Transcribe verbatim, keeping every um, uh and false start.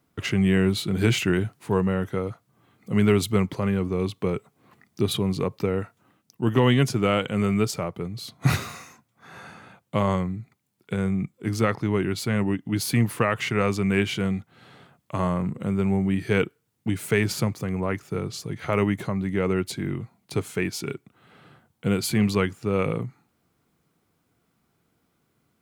election years in history for America. I mean, there's been plenty of those, but this one's up there. We're going into that, and then this happens. um, and exactly what you're saying, we we seem fractured as a nation, um, and then when we hit, we face something like this. Like, how do we come together to to face it? And it seems like the